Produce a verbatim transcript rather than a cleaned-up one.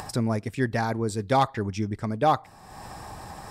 Like, if your dad was a doctor, would you have become a doctor?